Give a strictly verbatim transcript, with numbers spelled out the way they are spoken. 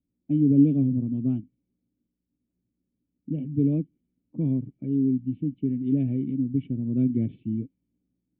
an yuballighahum ramadaan lix bilood ka hor ayay weydiisan jireen ilaahay inuu bisha ramadaan gaarsiiyo